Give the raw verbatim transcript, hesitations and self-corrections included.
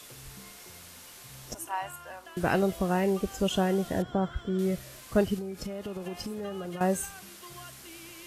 Das heißt, ähm bei anderen Vereinen gibt es wahrscheinlich einfach die Kontinuität oder Routine. Man weiß,